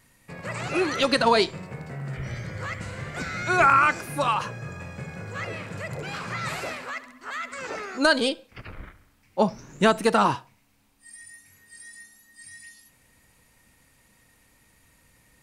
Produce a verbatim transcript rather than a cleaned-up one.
避けた方がいい。うわー、くそ。何？お、やっつけた。